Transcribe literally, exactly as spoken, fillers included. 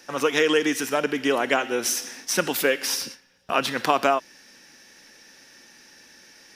I was like, hey, ladies, it's not a big deal. I got this. Simple fix. I'm just going to pop out.